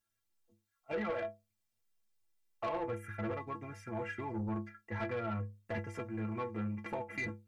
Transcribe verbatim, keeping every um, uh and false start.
ايوه. اه بس خلي بالك برضه ميسي ما هوش يورو برضه، دي حاجه تحتسب لرونالدو المتفوق فيها.